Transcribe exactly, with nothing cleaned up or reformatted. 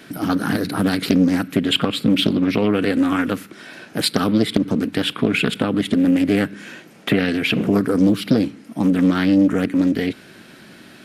had, had actually met to discuss them. So there was already a narrative established in public discourse, established in the media, to either support or mostly undermine recommendations.